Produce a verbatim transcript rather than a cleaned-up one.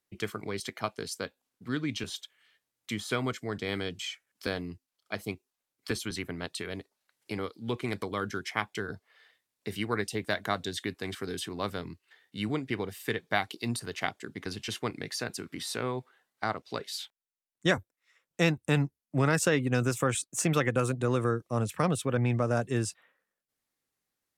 different ways to cut this that really just do so much more damage than I think this was even meant to. And, you know, looking at the larger chapter, if you were to take that God does good things for those who love him, you wouldn't be able to fit it back into the chapter because it just wouldn't make sense. It would be so out of place. Yeah. And and when I say, you know, this verse seems like it doesn't deliver on its promise, what I mean by that is